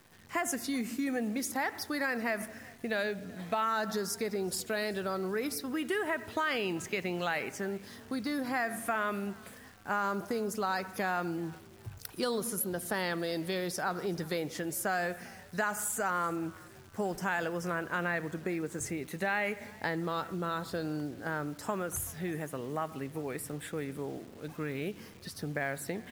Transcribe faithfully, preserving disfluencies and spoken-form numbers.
has a few human mishaps. We don't have, you know, barges getting stranded on reefs, but we do have planes getting late, and we do have um, um, things like um, illnesses in the family and various other interventions. So thus um, Paul Taylor was un- unable to be with us here today, and Ma- Martin um, Thomas, who has a lovely voice, I'm sure you will agree, just to embarrass him.